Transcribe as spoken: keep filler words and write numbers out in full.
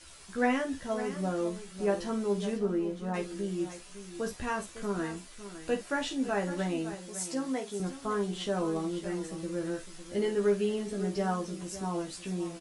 Grand colored low, the autumnal jubilee of ripe leaves, was past prime, but freshened by the rain, still making a fine show along the banks of the river and in the ravines and the dells of the smaller streams.